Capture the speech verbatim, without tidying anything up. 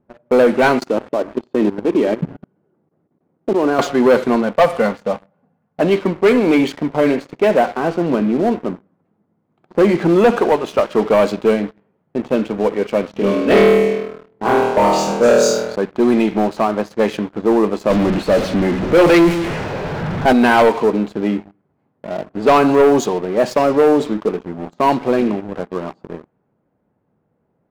below ground stuff, like you've just seen in the video, everyone else will be working on their above ground stuff. And you can bring these components together as and when you want them. So you can look at what the structural guys are doing in terms of what you're trying to do on the next. And vice versa. So do we need more site investigation because all of a sudden we decide to move the building? And now, according to the uh, design rules or the S I rules, we've got to do more sampling or whatever else it is.